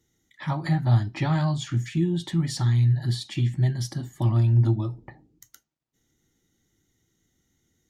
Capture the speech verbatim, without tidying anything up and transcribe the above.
However, Giles refused to resign as Chief Minister following the vote.